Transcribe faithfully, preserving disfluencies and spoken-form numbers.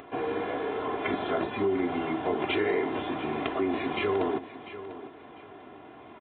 Fissazioni di Bob James, di Quincy Jones.